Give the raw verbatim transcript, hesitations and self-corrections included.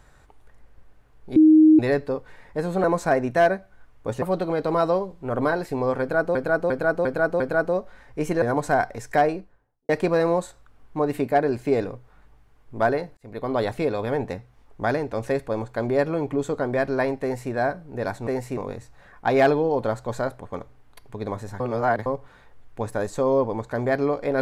Y en directo. Esto es una, vamos a editar, pues la foto que me he tomado, normal, sin modo retrato, retrato, retrato, retrato, retrato. Y si le damos a Sky, y aquí podemos modificar el cielo, ¿vale? Siempre y cuando haya cielo, obviamente, ¿vale? Entonces podemos cambiarlo, incluso cambiar la intensidad de las nubes. Hay algo, otras cosas, pues bueno, un poquito más exacto, no da, ¿no? Puesta de sol, podemos cambiarlo en